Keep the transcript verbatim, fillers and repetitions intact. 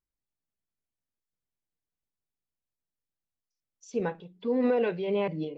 Sì, ma che tu me lo vieni a dire